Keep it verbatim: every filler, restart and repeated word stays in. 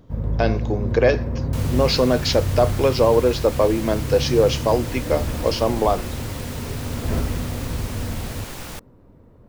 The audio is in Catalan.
En concret, no són acceptables obres de pavimentació asfàltica o semblant.